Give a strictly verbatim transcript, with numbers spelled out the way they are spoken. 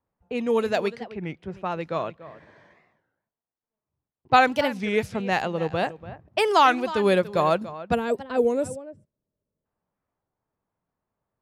in order that we could connect with Father God. But I'm going to veer from that a little bit, in line with the Word of God. But I, I want to